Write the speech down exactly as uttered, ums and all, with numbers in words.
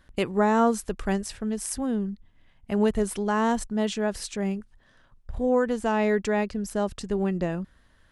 It roused the prince from his swoon, and with his last measure of strength, poor Desire dragged himself to the window.